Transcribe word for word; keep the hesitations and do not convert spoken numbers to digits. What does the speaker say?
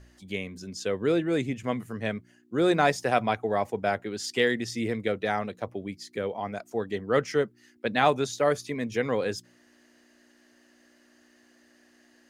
games. And so really, really huge moment from him. Really nice to have Michael Raffl back. It was scary to see him go down a couple weeks ago on that four game road trip. But now the Stars team in general is